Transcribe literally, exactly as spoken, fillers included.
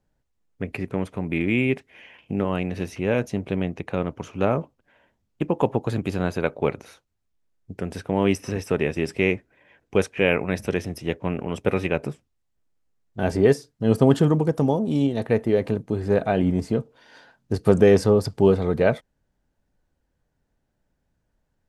Ven que sí podemos convivir, no hay necesidad, simplemente cada uno por su lado y poco a poco se empiezan a hacer acuerdos. Entonces, ¿cómo viste esa historia? Si es que puedes crear una historia sencilla con unos perros y gatos. Así es. Me gustó mucho el rumbo que tomó y la creatividad que le puse al inicio. Después de eso se pudo desarrollar.